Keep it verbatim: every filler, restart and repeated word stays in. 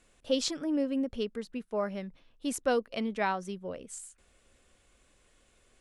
Patiently moving the papers before him, he spoke in a drowsy voice.